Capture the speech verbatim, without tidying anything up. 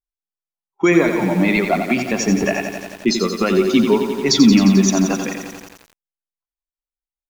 Juega como mediocampista central y su actual equipo es Unión de Santa Fe.